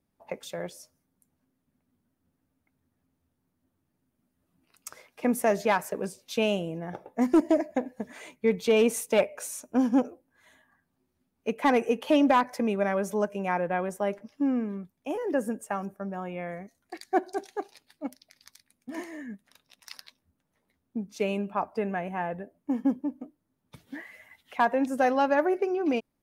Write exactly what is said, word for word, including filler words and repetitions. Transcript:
pictures. Kim says, yes, it was Jane. Your J sticks. It kind of, it came back to me when I was looking at it. I was like, hmm, Anne doesn't sound familiar. Jane popped in my head. Catherine says, I love everything you made.